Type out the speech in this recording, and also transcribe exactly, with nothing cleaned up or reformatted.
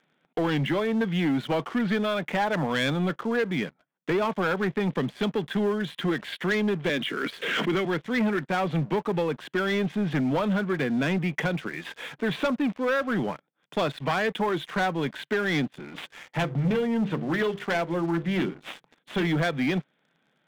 or enjoying the views while cruising on a catamaran in the Caribbean. They offer everything from simple tours to extreme adventures. With over three hundred thousand bookable experiences in one hundred ninety countries, there's something for everyone. Plus, Viator's travel experiences have millions of real traveler reviews, so you have the